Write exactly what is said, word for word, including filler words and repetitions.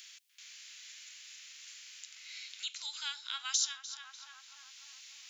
Неплохо, а ваша?